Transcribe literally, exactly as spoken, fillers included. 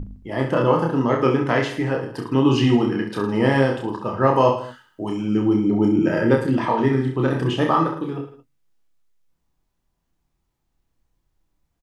يعني أنت أدواتك النهارده اللي أنت عايش فيها التكنولوجي والإلكترونيات والكهرباء وال... وال... والآلات اللي حوالينا دي كلها، أنت مش هيبقى عندك كل ده.